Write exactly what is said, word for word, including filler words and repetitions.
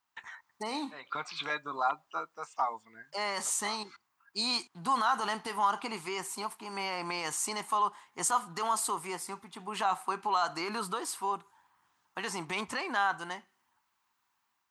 Tem? É, enquanto estiver do lado, tá, tá salvo, né? É, tá sem... Salvo. E do nada, eu lembro que teve uma hora que ele veio assim, eu fiquei meio, meio assim, né? Ele falou, ele só deu uma assovio assim, o Pitbull já foi pro lado dele e os dois foram. Mas assim, bem treinado, né?